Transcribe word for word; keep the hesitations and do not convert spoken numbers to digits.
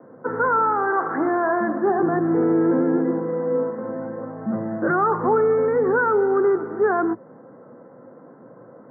روح يا زمن روح اللي هون الدم